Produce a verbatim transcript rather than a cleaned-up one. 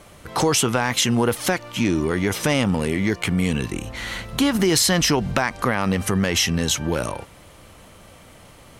A course of action would affect you or your family or your community. Give the essential background information as well.